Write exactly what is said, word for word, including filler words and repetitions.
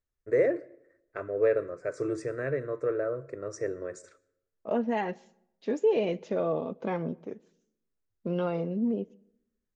a movernos, a solucionar en otro lado que no sea el nuestro. O sea, s- yo sí he hecho trámites, no en mis.